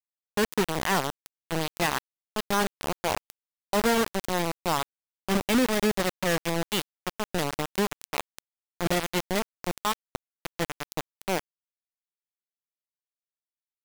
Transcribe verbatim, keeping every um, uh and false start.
thirteen L, and Jack, was on the wall, although it was during clock, and anybody with a pair of new feet was listening to do the clock, and that it is next to possible because of the sixth floor.